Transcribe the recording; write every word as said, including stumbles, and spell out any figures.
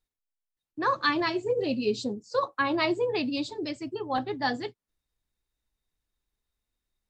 Now ionizing radiation. So ionizing radiation, basically what it does, it